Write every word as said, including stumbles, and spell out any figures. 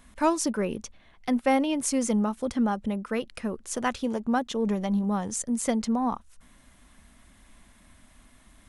Charles agreed, and Fanny and Susan muffled him up in a great coat so that he looked much older than he was, and sent him off.